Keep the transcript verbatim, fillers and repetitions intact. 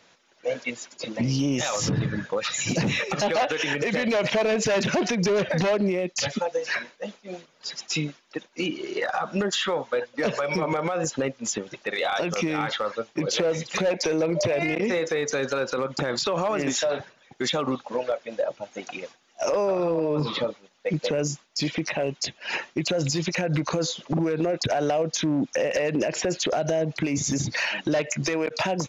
nineteen sixty-nine. Yes. I was not even born. not even, even your parents, I don't think they were born yet. My father is nineteen sixty-three. I'm not sure, but yeah, my, my, my mother is nineteen seventy-three. I okay. Was, I was not born. It was quite a long time. Eh? It's, it's, it's, it's a long time. So how was yes. your, your childhood growing up in the apartheid era? Oh, was it was difficult. It was difficult because we were not allowed to uh, access to other places. Like there were parks